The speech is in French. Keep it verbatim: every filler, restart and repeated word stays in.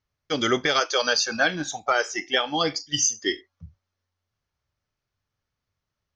Les fonctions de l'opérateur national ne sont pas assez clairement explicitées.